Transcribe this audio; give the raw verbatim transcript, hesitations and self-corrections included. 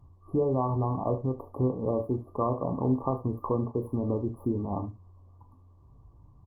Vier Jahre lang eignete er sich dort ein umfassendes Grundwissen der Medizin an.